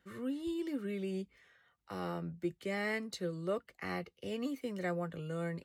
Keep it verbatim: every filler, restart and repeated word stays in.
really, really um, began to look at anything that I want to learn